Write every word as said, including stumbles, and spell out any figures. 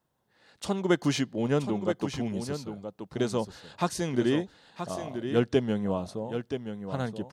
천구백구십오 년도인가 또 부흥이 있었어요. 그래서 학생들이, 학생들이 아, 열댓 명이 와서 열댓 명이 와서 하나님께